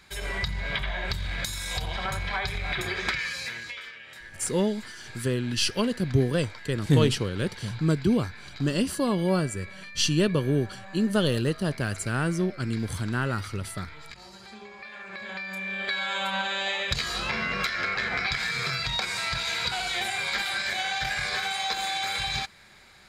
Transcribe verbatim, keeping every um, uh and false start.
צעור ולשאול את הבורא, כן, אותו היא שואלת, מדוע? מאיפה הרוע הזה? שיהיה ברור, אם כבר העלית את ההצעה הזו, אני מוכנה להחלפה.